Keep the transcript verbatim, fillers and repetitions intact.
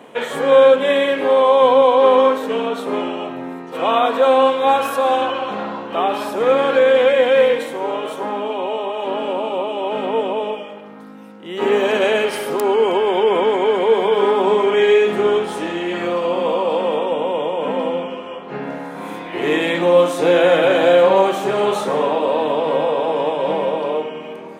주님 오셔서 다정하사 다스리소서. 예수 우리 주시여 이곳에 오셔서